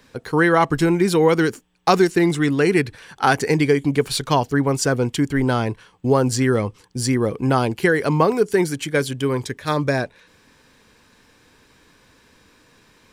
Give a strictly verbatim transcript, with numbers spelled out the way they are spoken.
career opportunities or other other things related uh, to Indigo, you can give us a call, three one seven, two three nine, one zero zero nine. Carrie, among the things that you guys are doing to combat